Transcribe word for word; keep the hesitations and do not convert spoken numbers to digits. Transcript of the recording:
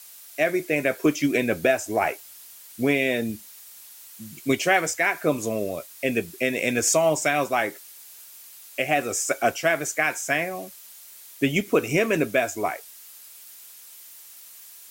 everything that puts you in the best light. When when Travis Scott comes on and the and, and the song sounds like it has a, a Travis Scott sound, then you put him in the best light.